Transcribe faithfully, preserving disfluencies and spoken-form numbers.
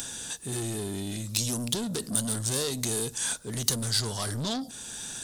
euh, Guillaume deux, Bethmann-Hollweg, euh, l'état-major allemand.